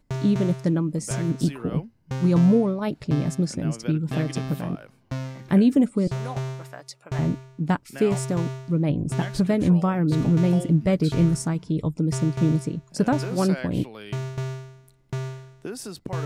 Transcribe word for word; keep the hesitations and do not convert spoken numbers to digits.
even if the numbers seem equal. We are more likely as Muslims to be referred to prevent. And even if we're not referred to prevent, that fear still remains. That prevent environment remains embedded in the psyche of the Muslim community. So that's one point. This is part